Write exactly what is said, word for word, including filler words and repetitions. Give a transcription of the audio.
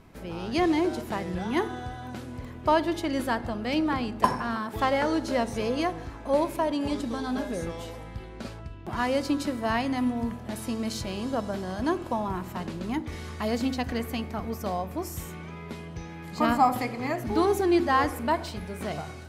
Aveia, né, de farinha. Pode utilizar também, Maíta, a farelo de aveia ou farinha de banana verde. Aí a gente vai, né, assim, mexendo a banana com a farinha. Aí a gente acrescenta os ovos. Quantos ovos tem aqui mesmo? Duas unidades batidas, é.